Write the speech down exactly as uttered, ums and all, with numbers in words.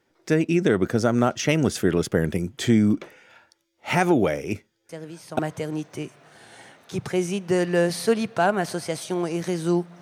either because I'm not shameless, fearless parenting, to have a way. Service en maternité qui préside le SOLIPAM, association et réseau